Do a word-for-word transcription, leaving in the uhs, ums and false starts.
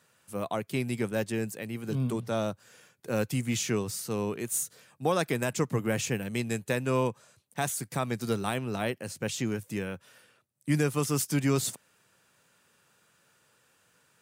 uh, Arcane, League of Legends, and even the mm. Dota uh, T V shows. So it's more like a natural progression. I mean, Nintendo has to come into the limelight, especially with the uh, Universal Studios